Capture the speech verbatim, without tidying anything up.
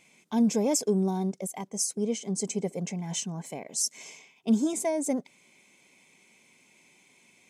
Andreas Umland is at the Swedish Institute of International Affairs, and he says in